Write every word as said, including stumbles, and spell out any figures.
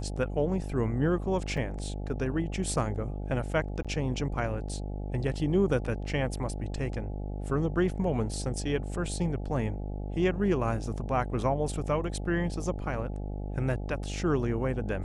that only through a miracle of chance could they reach Usanga and effect the change in pilots, and yet he knew that that chance must be taken, for in the brief moments since he had first seen the plane, he had realized that the Black was almost without experience as a pilot, and that death surely awaited them